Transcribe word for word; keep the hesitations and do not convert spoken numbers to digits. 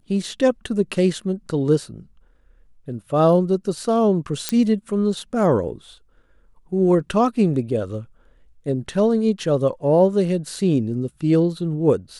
He stepped to the casement to listen, and found that the sound proceeded from the sparrows, who were talking together and telling each other all they had seen in the fields and woods.